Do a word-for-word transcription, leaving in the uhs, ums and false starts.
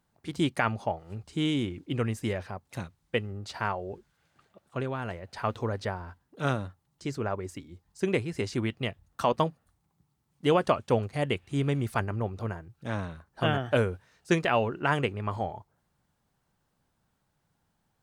พิธีกรรมของที่อินโดนีเซียครับเป็นชาวเขาเรียกว่าอะไรอะชาวโทราจาที่สุราเวสีซึ่งเด็กที่เสียชีวิตเนี่ยเขาต้องเรียกว่าเจาะจงแค่เด็กที่ไม่มีฟันน้ำนมเท่านั้นเท่านั้นเออซึ่งจะเอาร่างเด็กเนี่ยมาห่อ